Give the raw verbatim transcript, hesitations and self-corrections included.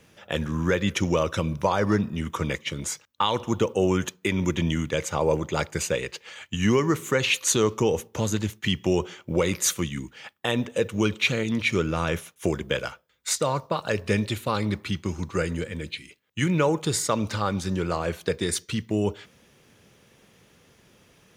and ready to welcome vibrant new connections. Out with the old, in with the new. That's how I would like to say it. Your refreshed circle of positive people waits for you, and it will change your life for the better. Start by identifying the people who drain your energy. You notice sometimes in your life that there's people